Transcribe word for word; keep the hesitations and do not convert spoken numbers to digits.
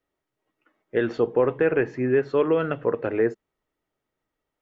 El soporte reside sólo en la fortaleza.